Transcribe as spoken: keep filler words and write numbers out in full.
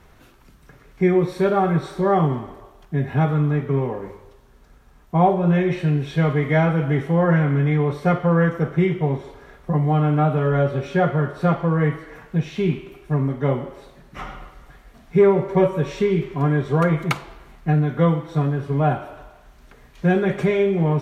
He will sit on his throne in heavenly glory. All the nations shall be gathered before him, and he will separate the peoples from one another as a shepherd separates the sheep from the goats. He will put the sheep on his right and the goats on his left. Then the king will